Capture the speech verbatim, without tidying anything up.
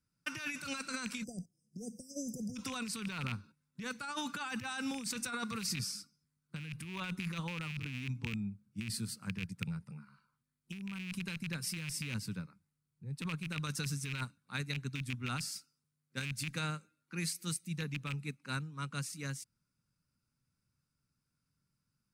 ada di tengah-tengah kita. Dia tahu kebutuhan saudara. Dia tahu keadaanmu secara persis. Karena dua tiga orang berhimpun, Yesus ada di tengah-tengah. Iman kita tidak sia-sia, saudara. Ya, coba kita baca sejenak ayat yang ketujuh belas. Dan jika Kristus tidak dibangkitkan, maka sia-sia